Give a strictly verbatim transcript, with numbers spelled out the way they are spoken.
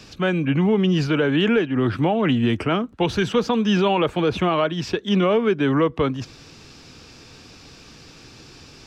Semaine du nouveau ministre de la Ville et du Logement, Olivier Klein. Pour ses soixante-dix ans, la Fondation Aralis innove et développe un dispositif